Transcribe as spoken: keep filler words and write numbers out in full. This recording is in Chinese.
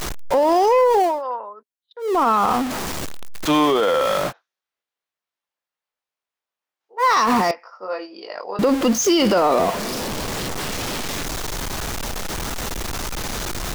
哦，是吗？对，那还可以，我都不记得了。